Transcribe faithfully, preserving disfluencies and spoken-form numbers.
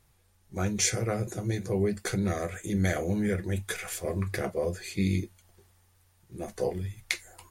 Mae'n siarad am ei bywyd cynnar i mewn i'r meicroffon gafodd hi Nadolig.